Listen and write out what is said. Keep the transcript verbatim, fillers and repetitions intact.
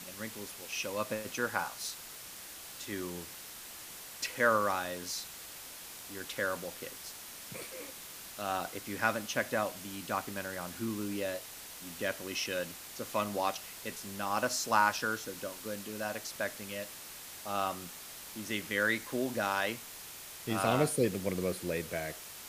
and wrinkles will show up at your house to terrorize your terrible kids. Uh, if you haven't checked out the documentary on Hulu yet, you definitely should. It's a fun watch. It's not a slasher, so don't go and do that expecting it. Um, he's a very cool guy. He's uh, honestly one of the most laid-back